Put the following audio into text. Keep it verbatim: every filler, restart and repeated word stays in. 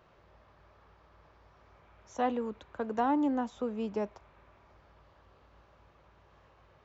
салют когда они нас увидят